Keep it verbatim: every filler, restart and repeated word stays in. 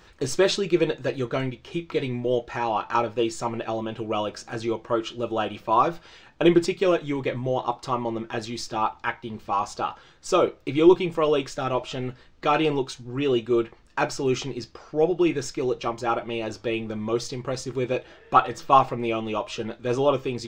especially given that you're going to keep getting more power out of these summoned elemental relics as you approach level eighty-five, and in particular you will get more uptime on them as you start acting faster. So if you're looking for a league start option, Guardian looks really good. Absolution is probably the skill that jumps out at me as being the most impressive with it, but it's far from the only option. There's a lot of things